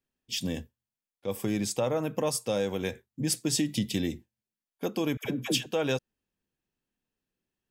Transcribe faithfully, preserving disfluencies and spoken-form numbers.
Кафе и рестораны простаивали, без посетителей, которые предпочитали